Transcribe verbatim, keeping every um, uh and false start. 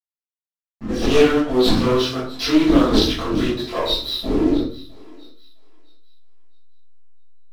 The theatre was closed for three months to complete the process.